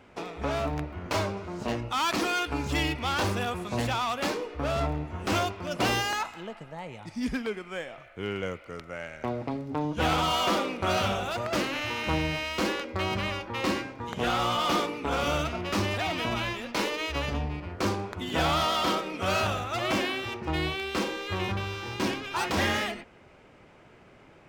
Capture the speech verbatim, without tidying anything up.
I couldn't keep myself from shouting. Look there. Look there. Look at there. Look at there. Young blood. Young blood. Tell me what it is. Young blood. I can't.